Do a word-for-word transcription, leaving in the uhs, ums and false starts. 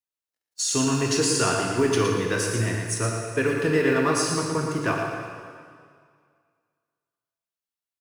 Sono necessari due giorni d'astinenza per ottenere la massima quantità.